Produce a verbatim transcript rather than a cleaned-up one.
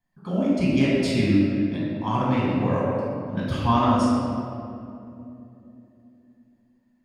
Going to get to an automated world, an autonomous